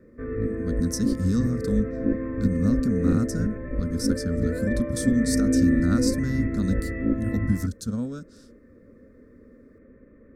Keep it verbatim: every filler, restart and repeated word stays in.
Wat ik net zeg, heel hard om in welke mate, wat ik er straks zei over de grote persoon, staat je naast mij, kan ik op u vertrouwen?